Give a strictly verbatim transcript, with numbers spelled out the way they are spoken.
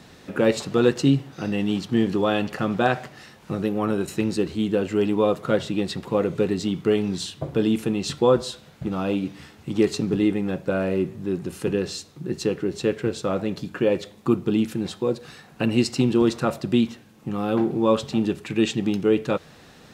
Great stability, and then he's moved away and come back. And I think one of the things that he does really well, I've coached against him quite a bit, is he brings belief in his squads. You know, he, he gets them believing that they the, the fittest, et cetera, et cetera. So I think he creates good belief in the squads, and his team's always tough to beat. You know, Welsh teams have traditionally been very tough.